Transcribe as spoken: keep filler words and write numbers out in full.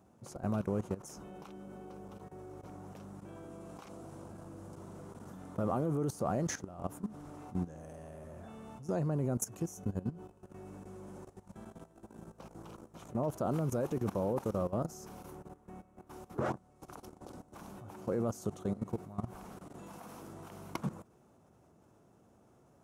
Muss einmal durch jetzt. Beim Angeln würdest du einschlafen? Nee. Wo sind eigentlich meine ganzen Kisten hin? Genau auf der anderen Seite gebaut, oder was? Ich brauche eh was zu trinken, guck mal.